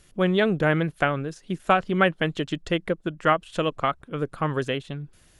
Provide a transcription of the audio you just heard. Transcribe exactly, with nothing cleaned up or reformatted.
When young Diamond found this, he thought he might venture to take up the dropped shuttlecock of the conversation.